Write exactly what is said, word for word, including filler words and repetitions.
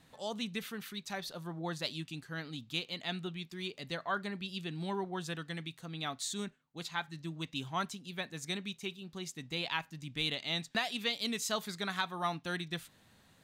all the different free types of rewards that you can currently get in M W three. And there are going to be even more rewards that are going to be coming out soon, which have to do with the haunting event that's going to be taking place the day after the beta ends. That event in itself is going to have around thirty different